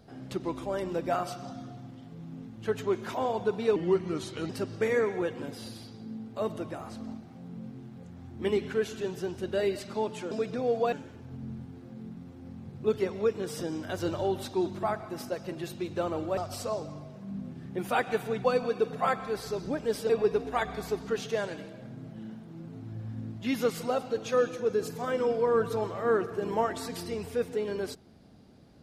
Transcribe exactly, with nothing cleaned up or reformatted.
to proclaim the gospel. Church, we're called to be a witness and to bear witness of the gospel. Many Christians in today's culture, we do away, look at witnessing as an old school practice that can just be done away. Not so. In fact, if we away with the practice of witnessing, with the practice of Christianity. Jesus left the church with his final words on earth in Mark sixteen fifteen in this.